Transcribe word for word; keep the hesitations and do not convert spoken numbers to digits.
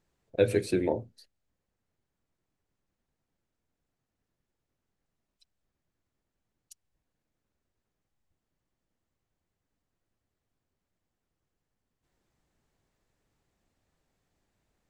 Effectivement.